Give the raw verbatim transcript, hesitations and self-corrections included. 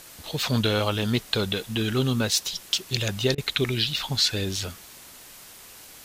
En profondeur les méthodes de l'onomastique et la dialectologie française.